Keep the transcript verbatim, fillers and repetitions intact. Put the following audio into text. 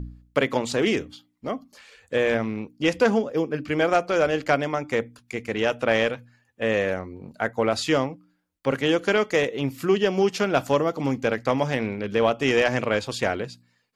preconcebidos, ¿no? Eh, y esto es un, un, el primer dato de Daniel Kahneman que, que quería traer eh, a colación, porque yo creo que influye mucho en la forma como interactuamos en el debate de ideas en redes sociales,